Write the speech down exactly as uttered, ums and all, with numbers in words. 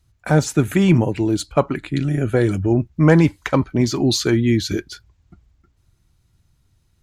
As the V model is publicly available, many companies also use it.